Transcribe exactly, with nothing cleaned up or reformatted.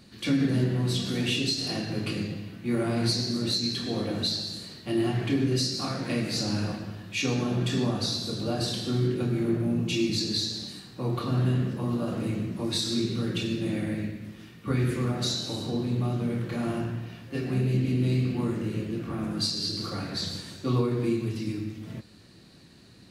Turn then, most gracious Advocate, your eyes of mercy toward us, and after this our exile, show unto us the blessed fruit of your womb, Jesus. O clement, O loving, O sweet Virgin Mary, pray for us, O Holy Mother of God, that we may be made worthy of the promises of Christ. The Lord be with you.